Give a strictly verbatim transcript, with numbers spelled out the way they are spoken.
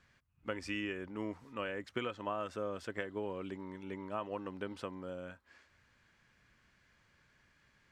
man kan sige, nu når jeg ikke spiller så meget, så, så kan jeg gå og lægge, lægge en arm rundt om dem, som, øh,